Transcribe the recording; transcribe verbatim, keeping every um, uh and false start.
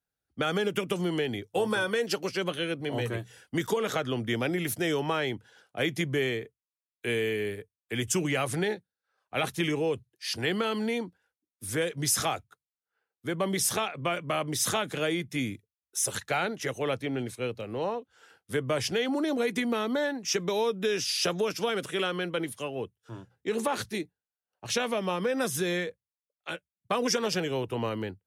מאמן יותר טוב ממני, או מאמן שחושב אחרת ממני. מכל אחד לומדים. אני לפני יומיים הייתי באליצור יבנה, הלכתי לראות שני מאמנים ומשחק. ובמשחק ראיתי שחקן שיכול להתאים לנבחרת הנוער, ובשני אימונים ראיתי מאמן שבעוד שבוע שבועיים התחיל לאמן בנבחרות. הרווחתי. עכשיו המאמן הזה, פעם ראשונה שאני רואה אותו מאמן.